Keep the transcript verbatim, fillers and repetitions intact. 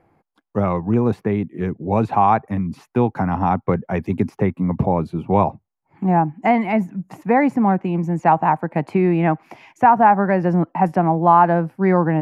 uh, real estate, it was hot and still kind of hot, but I think it's taking a pause as well. Yeah, and as very similar themes in South Africa too. You know, South Africa doesn't has done a lot of reorganization